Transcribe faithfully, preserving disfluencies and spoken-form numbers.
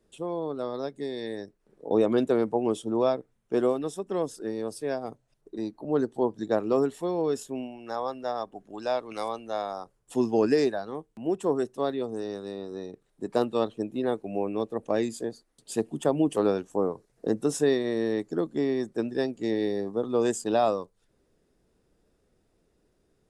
Yo la verdad que obviamente me pongo en su lugar, pero nosotros, eh, o sea, eh, ¿cómo les puedo explicar? Los del Fuego es una banda popular, una banda futbolera, ¿no? Muchos vestuarios de, de, de, de tanto de Argentina como en otros países, se escucha mucho lo del Fuego. Entonces creo que tendrían que verlo de ese lado.